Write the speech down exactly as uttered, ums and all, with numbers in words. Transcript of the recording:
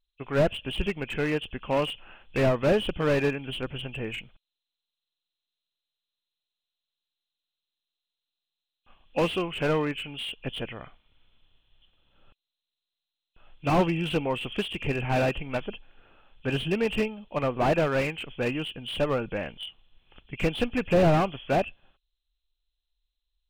to grab specific materials because they are well separated in this representation. Also shadow regions, et cetera. Now we use a more sophisticated highlighting method that is limiting on a wider range of values in several bands. We can simply play around with that